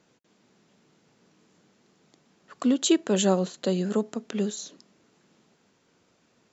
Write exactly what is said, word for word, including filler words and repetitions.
включи пожалуйста европа плюс